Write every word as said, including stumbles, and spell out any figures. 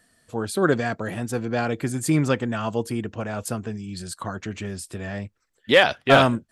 we're sort of apprehensive about it because it seems like a novelty to put out something that uses cartridges today. Yeah, yeah. Um,